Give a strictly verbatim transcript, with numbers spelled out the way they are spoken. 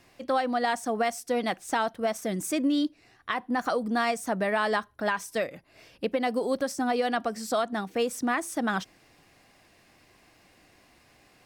Ito ay mula sa Western at Southwestern Sydney at nakaugnay sa Berala Cluster. Ipinag-uutos na ngayon ang pagsusuot ng face mask sa mga